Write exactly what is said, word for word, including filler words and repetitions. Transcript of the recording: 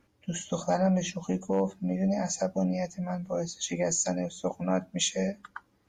دوست دخترم به شوخی گفت میدونی عصبانیت من باعث شکستن استخونات میشه؟